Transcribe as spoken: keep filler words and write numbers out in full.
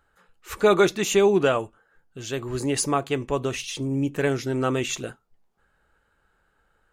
W kogoś ty się udał, rzekł z niesmakiem po dość mitrężnym namyśle.